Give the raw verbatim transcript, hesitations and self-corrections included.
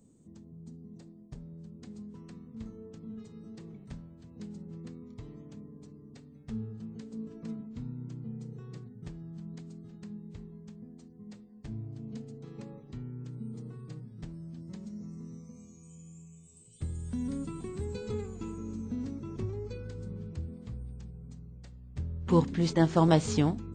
Pour plus d'informations,